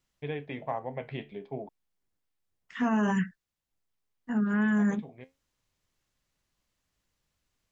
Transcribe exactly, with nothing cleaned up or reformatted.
ไม่ได้ตีความว่ามันผิดหรือถูกค่ะแต่ว่า ทำไม่ถูกเนี่ย